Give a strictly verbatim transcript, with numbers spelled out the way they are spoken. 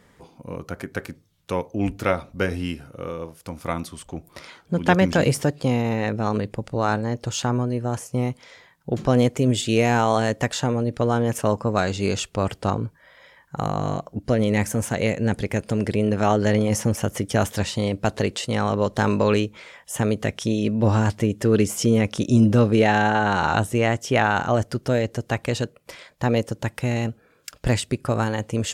také, takéto ultra behy v tom Francúzsku. No tam je to žije. Istotne veľmi populárne. To Chamonix vlastne úplne tým žije, ale tak Chamonix podľa mňa celkovo aj žije športom. Uh, úplne inak som sa, napríklad v tom Grindelwalderne som sa cítila strašne nepatrične, lebo tam boli sami takí bohatí turisti, nejakí Indovia, Aziati, ale tuto je to také, že tam je to také prešpikované tým